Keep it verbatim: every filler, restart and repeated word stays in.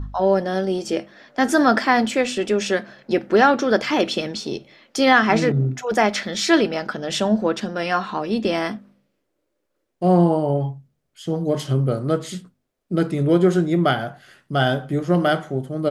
哦，我能理解。那这么看，确实就是也不要住的太偏僻，尽量还是嗯，住在城市里面，可能生活成本要好一点。哦，生活成本那只那顶多就是你买买，比如说买普通的。